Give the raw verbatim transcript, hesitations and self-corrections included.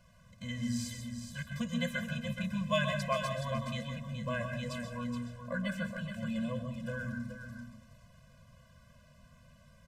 is completely different. People, people who buy an Xbox One, people who buy a P S four are different people, you know? They're,